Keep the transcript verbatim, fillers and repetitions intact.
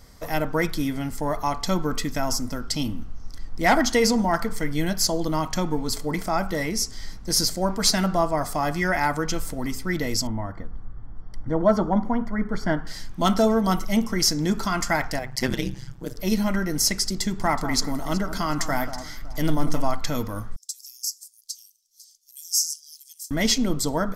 at a break-even for October two thousand thirteen. The average days on market for units sold in October was forty-five days. This is four percent above our five-year average of forty-three days on market. There was a one point three percent month-over-month increase in new contract activity, with eight hundred sixty-two properties going under contract in the month of October. Information to absorb.